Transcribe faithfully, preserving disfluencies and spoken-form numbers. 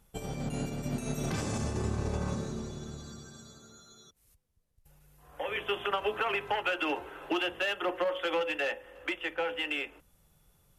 Ovi što su nam ukrali pobedu u decembru prošle godine, bit će kažnjeni